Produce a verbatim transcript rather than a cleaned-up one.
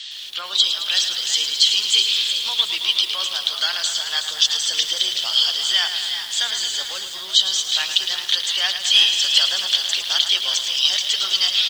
Provođenja presude Sejdić-Finci moglo bi biti poznato danas nakon što se lideri dva ha de zea, Saveza za bolju budućnost, Stranke demokratske akcije i Socijaldemokratske partije Bosne i Hercegovine